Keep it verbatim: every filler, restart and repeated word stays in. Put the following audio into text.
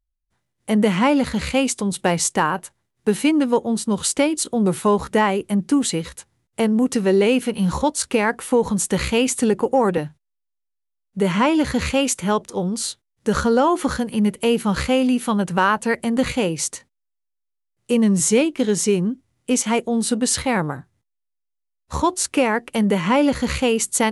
En de Heilige Geest ons bijstaat, bevinden we ons nog steeds onder voogdij en toezicht, en moeten we leven in Gods kerk volgens de geestelijke orde. De Heilige Geest helpt ons, de gelovigen, in het evangelie van het water en de geest. In een zekere zin is Hij onze beschermer. Gods kerk en de Heilige Geest zijn